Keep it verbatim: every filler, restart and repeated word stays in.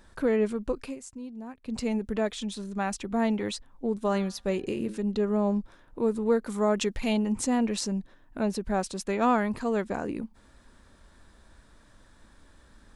Creative, a bookcase need not contain the productions of the master binders, old volumes by Ave and de Rome, or the work of Roger Payne and Sanderson, unsurpassed as they are in color value.